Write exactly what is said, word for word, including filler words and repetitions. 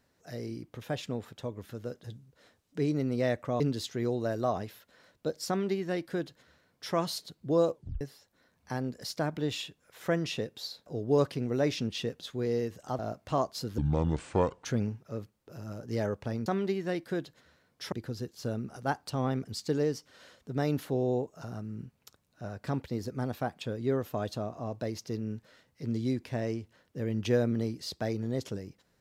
a professional photographer that had been in the aircraft industry all their life, but somebody they could trust, work with, and establish friendships or working relationships with other parts of the manufacturing of uh, the aeroplane. Somebody they could trust, because it's um, at that time, and still is, the main four um, uh, companies that manufacture Eurofighter are, are based in, in the U K, they're in Germany, Spain and Italy.